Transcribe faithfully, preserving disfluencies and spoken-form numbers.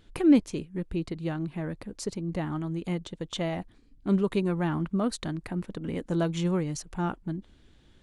"Committee," repeated young Herricote, sitting down on the edge of a chair and looking around most uncomfortably at the luxurious apartment.